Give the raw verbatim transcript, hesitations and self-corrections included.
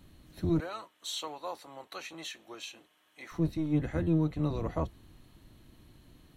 Tura ssawḍeɣ tmenṭac n yiseggasen, ifut-iyi lḥal iwakken ad ruḥeɣ.